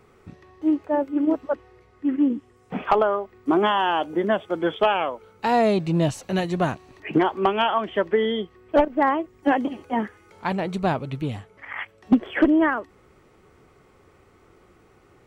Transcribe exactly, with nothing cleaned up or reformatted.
Ika Bimut T V. Halo, mga Dinas Padusaw. Ay, Dinas, anak jebak. Ngak mga ong Syabi. Lazai, ngak dia. Anak jebak pada dia. Dikun ngap.